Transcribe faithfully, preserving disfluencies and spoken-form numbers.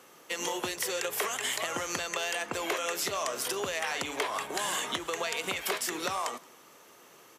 And moving to the front, and remember that the world's yours. Do it how you want. You've been waiting here for too long.